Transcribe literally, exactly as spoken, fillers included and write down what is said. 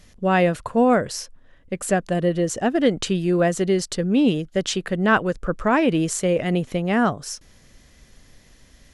Why, of course, except that it is evident to you as it is to me that she could not with propriety say anything else.